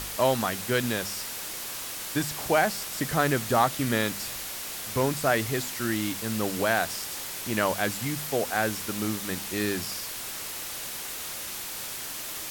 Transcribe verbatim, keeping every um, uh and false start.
Oh my goodness. This quest to kind of document bonsai history in the West, you know, as youthful as the movement is,